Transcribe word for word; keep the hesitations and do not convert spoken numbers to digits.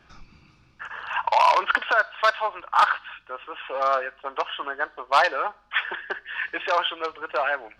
Oh, uns gibt es seit zweitausendacht. Das ist äh, jetzt dann doch schon eine ganze Weile. Ist ja auch schon das dritte Album.